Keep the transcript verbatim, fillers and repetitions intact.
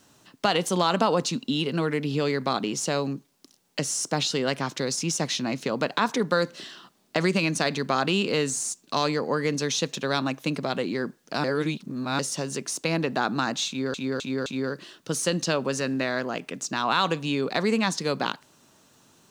But it's a lot about what you eat in order to heal your body. So especially like after a C-section, I feel. But after birth, everything inside your body is, all your organs are shifted around. Like, think about it. Your uh, has expanded that much. Your, your, your, your placenta was in there. Like, it's now out of you. Everything has to go back.